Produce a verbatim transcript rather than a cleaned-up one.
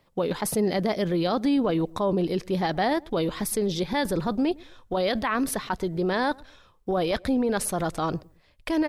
ويحسن الأداء الرياضي ويقاوم الالتهابات ويحسن الجهاز الهضمي ويدعم صحة الدماغ ويقي من السرطان. كان